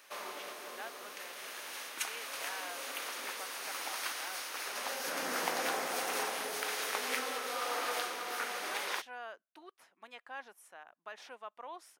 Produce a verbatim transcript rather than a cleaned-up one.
Да, тоже здесь, да, да. Знаешь, тут, мне кажется, большой вопрос